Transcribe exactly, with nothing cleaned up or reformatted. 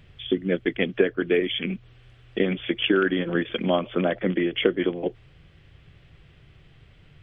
significant degradation in security in recent months, and that can be attributable